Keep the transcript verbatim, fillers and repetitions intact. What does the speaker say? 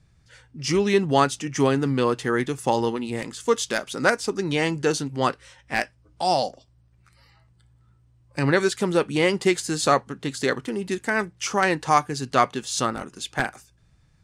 Julian wants to join the military to follow in Yang's footsteps, and that's something Yang doesn't want at all. And whenever this comes up, Yang takes this takes the opportunity to kind of try and talk his adoptive son out of this path.